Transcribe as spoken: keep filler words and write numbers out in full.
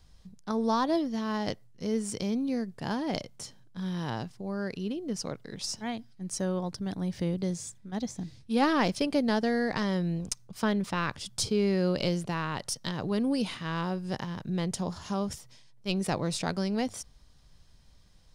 a lot of that is in your gut uh, for eating disorders. Right. And so ultimately food is medicine. Yeah. I think another um, fun fact too is that uh, when we have uh, mental health things that we're struggling with,